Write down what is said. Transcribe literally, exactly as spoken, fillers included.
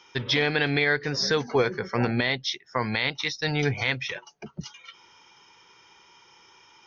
The German-American silk worker from, the Manch from Manchester, New Hampshire.